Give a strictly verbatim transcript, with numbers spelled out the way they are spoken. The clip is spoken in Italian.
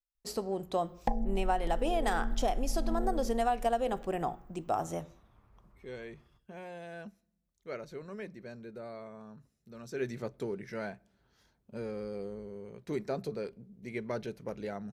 questo punto ne vale la pena? Cioè, mi sto domandando se ne valga la pena oppure no, di base. Ok. Eh, guarda, secondo me dipende da, da una serie di fattori, cioè eh, tu intanto da- di che budget parliamo?